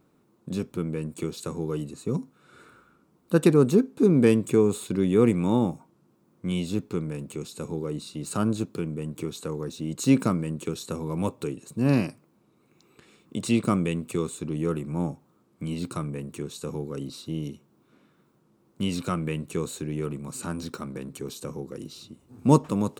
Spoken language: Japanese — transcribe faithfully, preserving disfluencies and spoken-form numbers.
じゅっぷん勉強した方がいいですよ。だけどじゅっぷん勉強するよりもにじゅっぷん勉強した方がいいし、さんじゅっぷん勉強した方がいいし、いちじかん勉強した方がもっといいですね。いちじかん勉強するよりもにじかん勉強した方がいいし、にじかん勉強するよりもさんじかん勉強した方がいいし、もっともっ